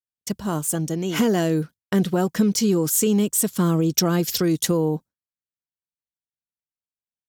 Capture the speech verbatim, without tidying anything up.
to pass underneath. Hello, and welcome to your scenic safari drive-through tour.